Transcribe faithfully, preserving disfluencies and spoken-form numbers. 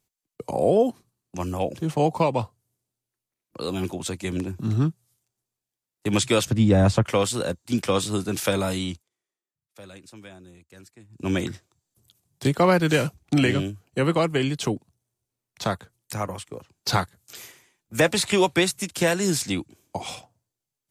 Jo. Hvornår? Det forekommer. Og man er god til at gemme det. Mm-hmm. Det er måske også, fordi jeg er så klodset, at din klodsethed, den falder i falder ind som værende ganske normal. Det kan godt være, det der. Den ligger. Mm. Jeg vil godt vælge to. Tak. Det har du også gjort. Tak. Hvad beskriver bedst dit kærlighedsliv? Åh. Oh.